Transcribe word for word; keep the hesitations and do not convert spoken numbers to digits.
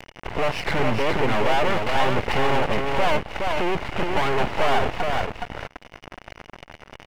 Flush turned bent in a ladder upon the panel itself, feeds to final size.